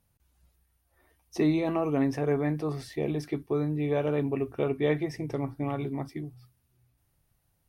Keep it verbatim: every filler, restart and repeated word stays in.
Se llegan a organizar eventos sociales que pueden llegar a involucrar viajes internacionales masivos.